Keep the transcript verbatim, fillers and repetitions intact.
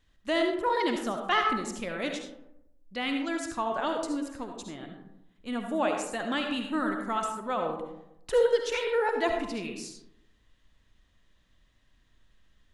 Then, throwing himself back in his carriage, Danglars called out to his coachman, in a voice that might be heard across the road, "To the Chamber of Deputies!"